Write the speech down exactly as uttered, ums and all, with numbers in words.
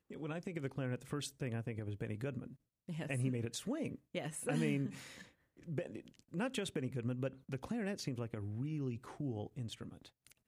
When I think of the clarinet, the first thing I think of is Benny Goodman. Yes. And he made it swing. Yes. I mean, not just Benny Goodman, but the clarinet seems like a really cool instrument.